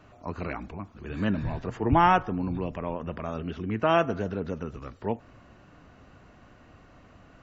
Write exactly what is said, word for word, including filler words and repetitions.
al carrer Ample, evidentment amb un altre format, amb un nombre de parades més limitat, etcètera, etcètera, etcètera. Però